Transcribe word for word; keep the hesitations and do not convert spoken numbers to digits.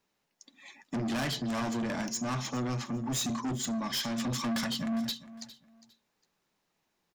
Im gleichen Jahr wurde er als Nachfolger von Boucicaut zum Marschall von Frankreich ernannt.